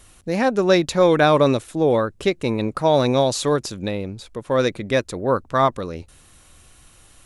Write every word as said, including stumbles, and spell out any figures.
They had to lay Toad out on the floor, kicking and calling all sorts of names, before they could get to work properly.